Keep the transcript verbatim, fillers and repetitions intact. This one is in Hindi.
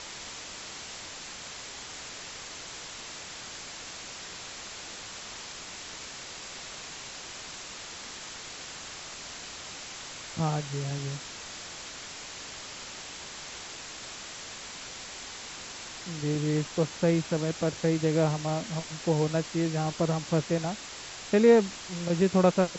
हाँ जी हाँ जी जी जी, इसको सही समय पर सही जगह हम हमको होना चाहिए जहाँ पर हम फंसे ना। चलिए, मुझे थोड़ा सा